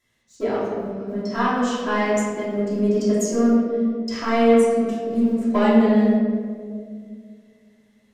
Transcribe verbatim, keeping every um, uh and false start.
hier auch irgendwie Kommentare schreibst, wenn du die Meditation teilst mit lieben Freundinnen.